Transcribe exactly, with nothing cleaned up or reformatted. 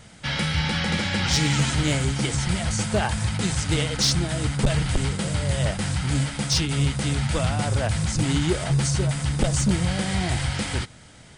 В жизни есть место извечной борьбе. Че Гевара смеется во сне.